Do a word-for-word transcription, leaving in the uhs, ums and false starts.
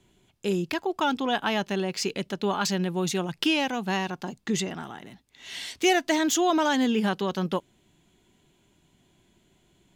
Eikä kukaan tule ajatelleeksi, että tuo asenne voisi olla kiero, väärä tai kyseenalainen. Tiedättehän, suomalainen lihatuotanto